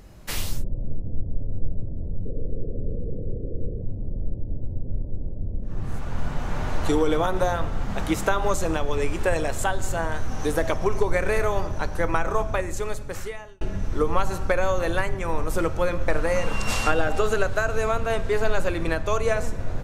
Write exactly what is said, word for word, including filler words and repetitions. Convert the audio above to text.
¿Qué huele, banda? Aquí estamos en la bodeguita de la salsa, desde Acapulco, Guerrero, a Quemarropa, edición especial. Lo más esperado del año, no se lo pueden perder. A las dos de la tarde, banda, empiezan las eliminatorias.